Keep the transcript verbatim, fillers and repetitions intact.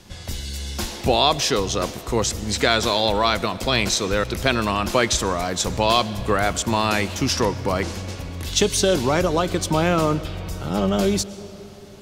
Bob shows up. Of course, these guys all arrived on planes, so they're dependent on bikes to ride. So Bob grabs my two-stroke bike. Chip said, "Ride it like it's my own." I don't know, he's